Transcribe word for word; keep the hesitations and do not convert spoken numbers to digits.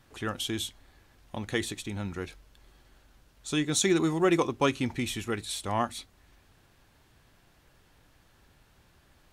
clearances on the K sixteen hundred. So you can see that we've already got the biking pieces ready to start.